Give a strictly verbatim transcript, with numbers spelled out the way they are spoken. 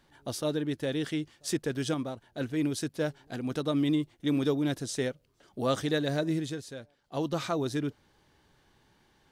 الصادر بتاريخ ستة دجنبر ألفين وستة المتضمن لمدونة السير. وخلال هذه الجلسة أوضح وزير